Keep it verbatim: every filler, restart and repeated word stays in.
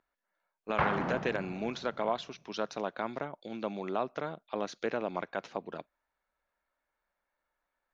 La realitat eren munts de cabassos posats a la cambra un damunt l'altre a l'espera de mercat favorable.